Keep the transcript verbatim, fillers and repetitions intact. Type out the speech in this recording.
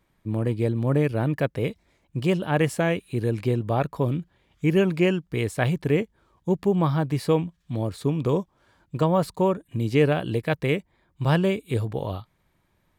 ᱢᱚᱲᱮᱜᱮᱞ ᱢᱚᱲᱮ ᱨᱟᱱ ᱠᱟᱛᱮ ᱜᱮᱞᱟᱨᱮᱥᱟᱭ ᱤᱨᱟᱹᱞᱜᱮᱞ ᱵᱟᱨ ᱠᱷᱚᱱ ᱤᱨᱟᱹᱞᱜᱮᱞ ᱯᱮ ᱥᱟᱹᱦᱤᱛ ᱨᱮ ᱩᱯᱚᱼᱢᱟᱦᱟᱫᱤᱥᱚᱢ ᱢᱚᱨᱥᱩᱢ ᱫᱚ ᱜᱟᱣᱥᱠᱚᱨ ᱱᱤᱡᱮᱨᱟᱜ ᱞᱮᱠᱟᱛᱮ ᱵᱷᱟᱞᱮ ᱮᱦᱚᱵᱚᱜᱼᱟ ᱾